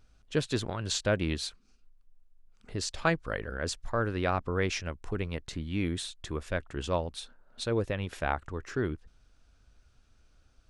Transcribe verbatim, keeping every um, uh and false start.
just as one studies his typewriter as part of the operation of putting it to use to effect results, so with any fact or truth.